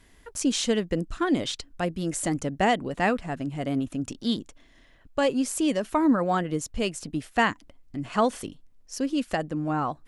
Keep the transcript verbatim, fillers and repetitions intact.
Perhaps he should have been punished by being sent to bed without having had anything to eat. But you see, the farmer wanted his pigs to be fat and healthy, so he fed them well.